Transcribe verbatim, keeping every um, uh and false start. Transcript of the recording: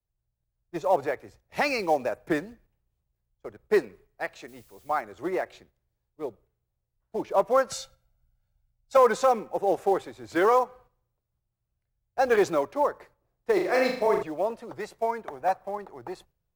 This object is hanging on that pin. So the pin action equals minus reaction will push upwards. So the sum of all forces is zero. And there is no torque. Take any point you want to, this point or that point or this